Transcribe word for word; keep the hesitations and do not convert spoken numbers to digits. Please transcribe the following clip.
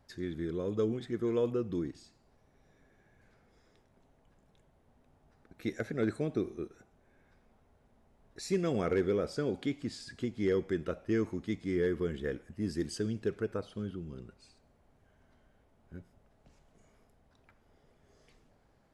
Escreveu lauda um, escreveu lauda dois. Porque, afinal de contas, se não há revelação, o que, que, que, que é o Pentateuco, o que, que é o Evangelho? Diz ele, são interpretações humanas.